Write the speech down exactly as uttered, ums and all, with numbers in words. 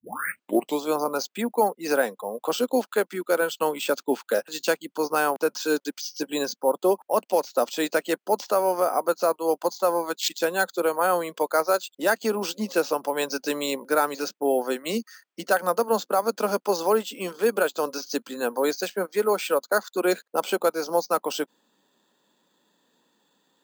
Sporty związane z piłką i z ręką, koszykówkę, piłkę ręczną i siatkówkę. Dzieciaki poznają te trzy dyscypliny sportu od podstaw, czyli takie podstawowe abecadło, podstawowe ćwiczenia, które mają im pokazać, jakie różnice są pomiędzy tymi grami zespołowymi i tak na dobrą sprawę trochę pozwolić im wybrać tą dyscyplinę, bo jesteśmy w wielu ośrodkach, w których na przykład jest mocna koszykówka,